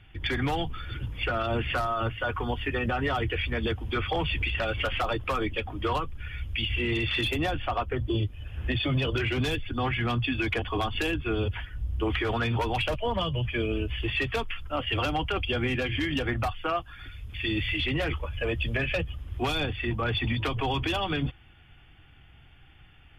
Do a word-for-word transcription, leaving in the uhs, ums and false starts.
Actuellement, ça, ça, ça a commencé l'année dernière avec la finale de la Coupe de France et puis ça, ça s'arrête pas avec la Coupe d'Europe. Puis c'est, c'est génial, ça rappelle des, des souvenirs de jeunesse dans le Juventus de quatre-vingt-seize. Euh, donc euh, on a une revanche à prendre. Hein, donc euh, c'est, c'est top, hein, c'est vraiment top. Il y avait la Juve, il y avait le Barça. C'est, c'est génial, quoi. Ça va être une belle fête. Ouais, c'est, bah, c'est du top européen même.